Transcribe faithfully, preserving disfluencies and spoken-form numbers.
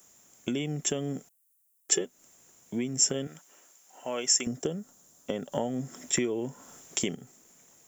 Lim Cherng Yih, Vincent Hoisington and Ong Tjoe Kim.